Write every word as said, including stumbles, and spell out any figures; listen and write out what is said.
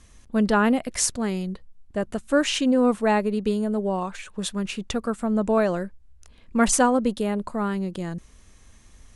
When Dinah explained that the first she knew of Raggedy being in the wash was when she took her from the boiler, Marcella began crying again.